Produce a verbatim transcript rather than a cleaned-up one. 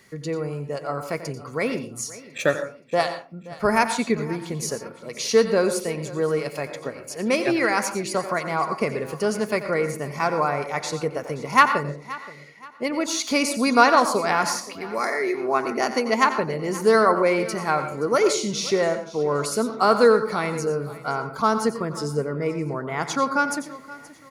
you're doing that are affecting grades, sure, that perhaps you could reconsider. Like, should those things really affect grades? And maybe you're asking yourself right now, okay, but if it doesn't affect grades, then how do I actually get that thing to happen? In which case, we might also ask, why are you wanting that thing to happen? And is there a way to have relationship or some other kinds of um, consequences that are maybe more natural consequences?